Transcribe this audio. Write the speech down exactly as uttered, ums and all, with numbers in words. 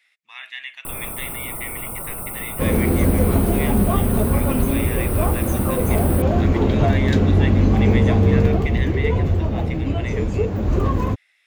बाहर जाने का तो मिलता ही नहीं है फैमिली के साथ, किधर एंजॉयमेंट ये तो यार पागल हुआ यार एक बार लाइफ बंद करके। अभी तो यार दूसरी कंपनी में जाऊँ यार, आपके ध्यान में है कि मतलब कौन सी कंपनी है?